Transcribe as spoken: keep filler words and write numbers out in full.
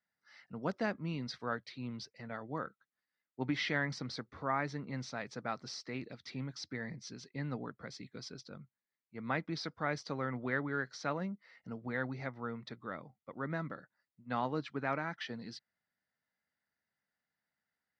and what that means for our teams and our work. We'll be sharing some surprising insights about the state of team experiences in the WordPress ecosystem. You might be surprised to learn where we're excelling and where we have room to grow. But remember, knowledge without action is